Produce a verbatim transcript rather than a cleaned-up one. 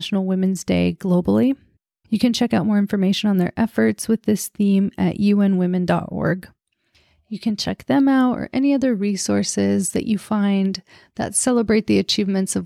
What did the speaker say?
International Women's Day globally. You can check out more information on their efforts with this theme at U N women dot org. You can check them out or any other resources that you find that celebrate the achievements of